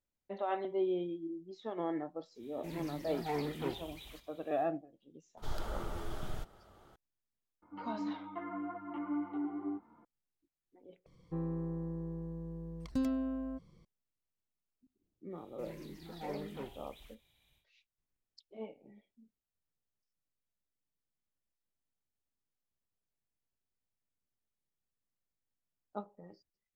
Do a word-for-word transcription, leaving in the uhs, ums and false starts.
cento anni di, di sua nonna, forse io non avrei diciamo spostato le gambe, perché chissà. Cosa? No, vabbè, mi sto troppo. E... Ok.